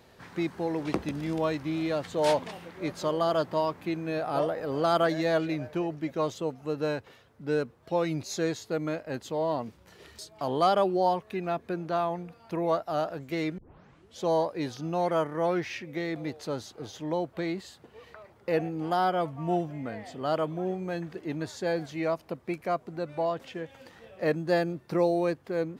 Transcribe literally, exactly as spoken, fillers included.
People with the new ideas, so it's a lot of talking, a lot of yelling too because of the, the point system and so on. A lot of walking up and down through a, a game, so it's not a rush game, it's a, a slow pace. And a lot of movements, a lot of movement in the sense you have to pick up the bocce and then throw it and